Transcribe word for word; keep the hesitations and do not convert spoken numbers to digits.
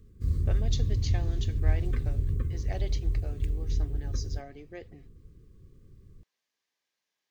But much of the challenge of writing code is editing code you or someone else has already written.